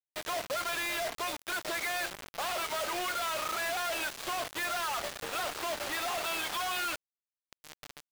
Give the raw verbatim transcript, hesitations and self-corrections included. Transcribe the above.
femenina con Trezeguet, arman una Real Sociedad, la sociedad del gol.